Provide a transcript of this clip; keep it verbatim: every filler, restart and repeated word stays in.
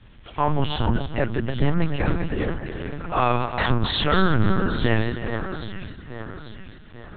almost an epidemic of uh, concern that